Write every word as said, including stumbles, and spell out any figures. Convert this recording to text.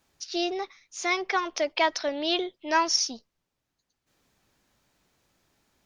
Chine, cinquante-quatre mille Nancy